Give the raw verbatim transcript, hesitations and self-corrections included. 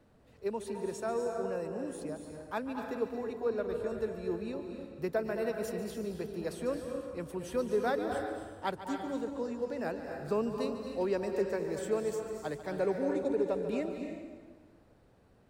Hemos ingresado una denuncia al Ministerio Público de la región del Biobío, de tal manera que se inicie una investigación en función de varios artículos del Código Penal, donde obviamente hay transgresiones al escándalo público, pero también